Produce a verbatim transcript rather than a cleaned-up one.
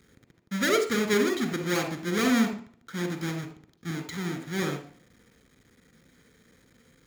Those don't go into the bois de Boulogne, cried the devil, in a tone of horror.